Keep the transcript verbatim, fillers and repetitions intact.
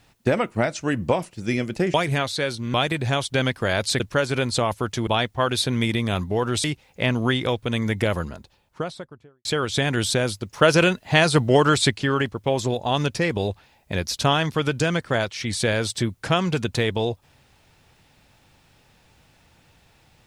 Democrats rebuffed the invitation. White House says United House Democrats the president's offer to a bipartisan meeting on border security and reopening the government. Press Secretary Sarah Sanders says the president has a border security proposal on the table, and it's time for the Democrats, she says, to come to the table